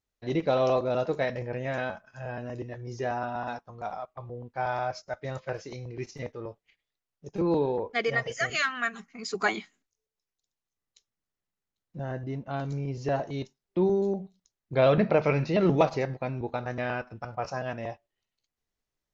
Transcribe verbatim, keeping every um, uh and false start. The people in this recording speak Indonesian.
Jadi kalau lo galau tuh kayak dengernya eh, Nadine Amiza atau enggak Pamungkas, tapi yang versi Inggrisnya itu loh. Itu Nadine yang Amiza versi yang mana yang sukanya? Nadine Amiza itu galau ini preferensinya luas ya, bukan bukan hanya tentang pasangan ya.